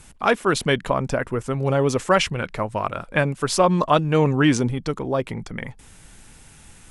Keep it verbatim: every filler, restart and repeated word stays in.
I first made contact with him when I was a freshman at Calvada, and for some unknown reason he took a liking to me.